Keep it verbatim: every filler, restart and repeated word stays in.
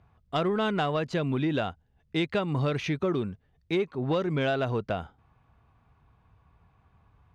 अरुणा नावाच्या मुलीला एका महर्षीकडून एक वर मिळाला होता.